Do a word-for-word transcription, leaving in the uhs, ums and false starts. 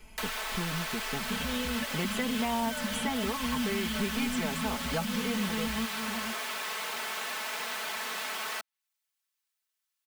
도움이 맵쌀이나 찹쌀로 밥을 되게 지어서 엿기름 물에